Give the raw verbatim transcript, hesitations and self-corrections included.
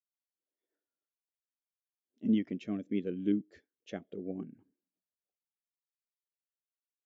And you can turn with me to Luke chapter one.